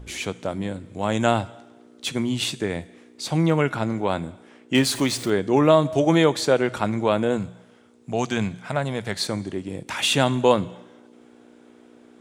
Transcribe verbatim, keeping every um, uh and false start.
주셨다면 Why not? 지금 이 시대에 성령을 간구하는 예수 그리스도의 놀라운 복음의 역사를 간구하는 모든 하나님의 백성들에게 다시 한번